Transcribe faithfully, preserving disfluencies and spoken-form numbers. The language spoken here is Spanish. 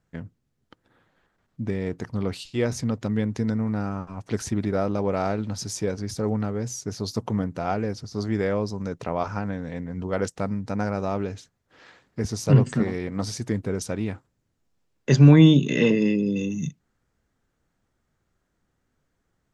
de tecnología, sino también tienen una flexibilidad laboral. No sé si has visto alguna vez esos documentales, esos videos donde trabajan en, en- en lugares tan, tan agradables. Eso es algo Ujú. que no sé si te interesaría. Es muy, eh,